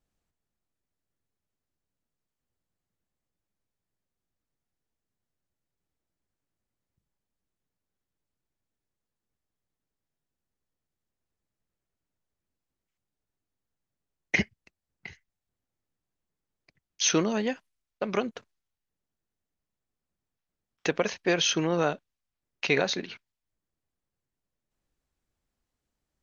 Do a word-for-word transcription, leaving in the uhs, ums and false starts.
Tsunoda ya, tan pronto. ¿Te parece peor Tsunoda que Gasly?